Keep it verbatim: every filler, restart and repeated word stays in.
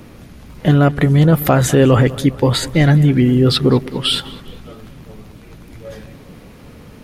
En la primera fase los equipos eran divididos grupos.